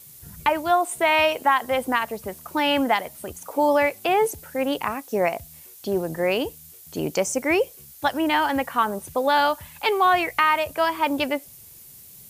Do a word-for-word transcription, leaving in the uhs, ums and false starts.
I will say that this mattress's claim that it sleeps cooler is pretty accurate. Do you agree? Do you disagree? Let me know in the comments below. And while you're at it, go ahead and give this